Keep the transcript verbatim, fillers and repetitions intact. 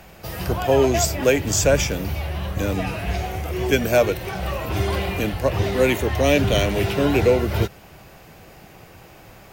proposed late in session and didn't have it in ready for prime time. We turned it over to